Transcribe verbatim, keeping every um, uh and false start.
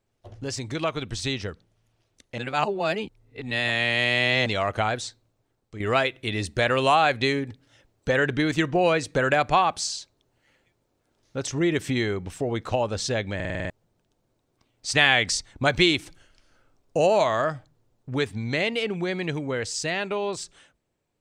Listen, good luck with the procedure. And about what? In the archives. But you're right. It is better live, dude. Better to be with your boys. Better to have pops. Let's read a few before we call the segment. Snags, my beef. Or with men and women who wear sandals,